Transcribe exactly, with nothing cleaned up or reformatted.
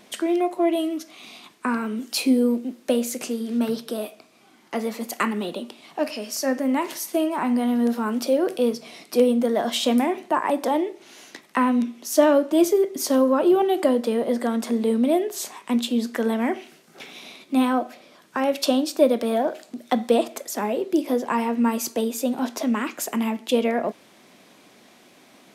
screen recordings um, to basically make it as if it's animating. Okay, so the next thing I'm going to move on to is doing the little shimmer that I done. Um, so this is so what you want to go do is go into Luminance and choose Glimmer. Now I've changed it a bit, a bit, sorry, because I have my spacing up to max and I have jitter up.